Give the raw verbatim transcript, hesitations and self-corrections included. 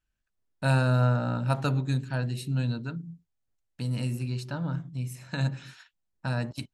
Ee, hatta bugün kardeşimle oynadım. Beni ezdi geçti ama neyse. Ee,